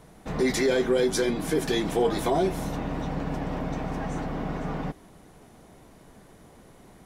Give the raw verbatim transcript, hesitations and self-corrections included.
E T A Gravesend fifteen forty-five.